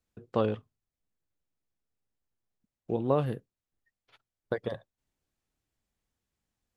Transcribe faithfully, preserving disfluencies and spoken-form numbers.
الطايرة. والله. فك...